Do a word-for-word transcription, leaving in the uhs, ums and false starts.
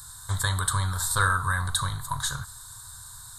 Same thing between the third ran between function.